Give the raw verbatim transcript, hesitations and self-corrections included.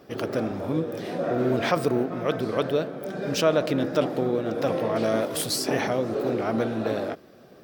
حقيقة مهم، ونحضروا نعدوا العدوى وإن شاء الله كي ننطلقوا ننطلقوا على أسس صحيحة ويكون العمل